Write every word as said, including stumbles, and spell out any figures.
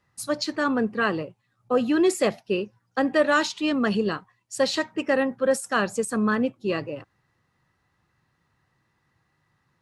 स्वच्छता मंत्रालय और यूनिसेफ के अंतर्राष्ट्रीय महिला सशक्तिकरण पुरस्कार से सम्मानित किया गया।